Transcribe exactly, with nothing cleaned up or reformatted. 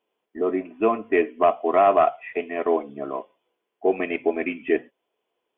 L'orizzonte svaporava cenerognolo, come nei pomeriggi estivi.